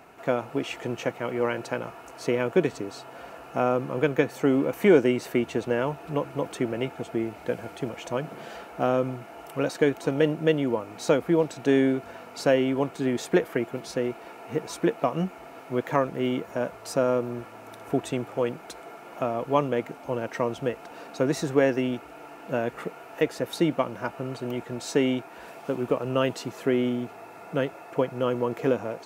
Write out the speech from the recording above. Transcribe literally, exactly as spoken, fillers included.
which you can check out your antenna, see how good it is. Um, I'm going to go through a few of these features now, not, not too many because we don't have too much time. Um, well, let's go to men menu one. So if we want to do, say you want to do split frequency, hit the split button. We're currently at um, fourteen point one meg on our transmit. So this is where the uh, X F C button happens, and you can see that we've got a ninety-three point nine one kilohertz.